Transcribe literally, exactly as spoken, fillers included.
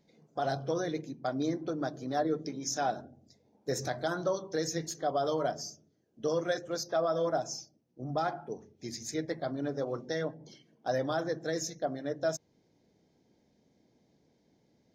para todo el equipamiento y maquinaria utilizada, destacando tres excavadoras, dos retroexcavadoras, un Vactor, diecisiete camiones de volteo, además de trece camionetas